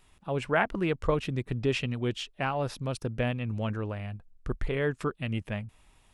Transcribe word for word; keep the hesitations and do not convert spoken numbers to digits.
I was rapidly approaching the condition in which Alice must have been in Wonderland, prepared for anything.